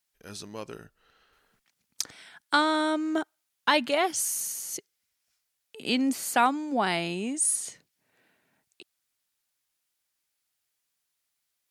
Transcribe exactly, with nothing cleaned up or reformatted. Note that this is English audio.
as a mother? Um, I guess in some ways